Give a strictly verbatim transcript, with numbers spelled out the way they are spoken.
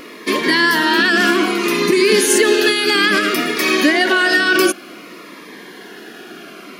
prisionera de